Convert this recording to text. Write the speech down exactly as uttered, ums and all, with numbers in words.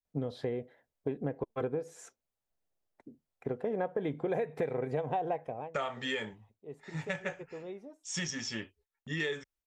No sé, pues me acuerdo, es, creo que hay una película de terror llamada La Cabaña. También. ¿Es que esa es la que tú me dices? Sí, sí, sí. Y es